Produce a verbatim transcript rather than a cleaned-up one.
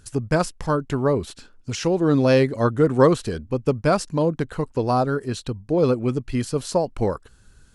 is the best part to roast. The shoulder and leg are good roasted, but the best mode to cook the latter is to boil it with a piece of salt pork.